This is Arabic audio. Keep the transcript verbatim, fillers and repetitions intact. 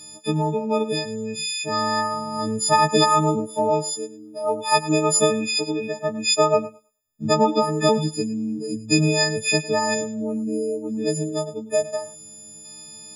ساعة العمل وخلاص الحد مثلا الشغل اللي احنا بنشتغله ده برضه عن جودة الدنيا يعني بشكل عام واللي لازم ناخده بجد.